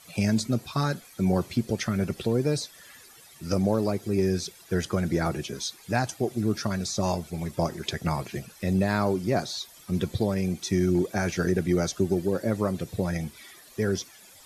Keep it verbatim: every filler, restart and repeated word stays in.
hands in the pot, the more people trying to deploy this, the more likely is there's going to be outages. That's what we were trying to solve when we bought your technology. And now, yes, I'm deploying to Azure, A W S, Google, wherever I'm deploying. There's